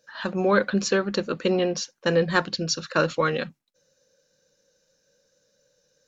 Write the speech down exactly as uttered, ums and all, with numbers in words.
have more conservative opinions than inhabitants of California.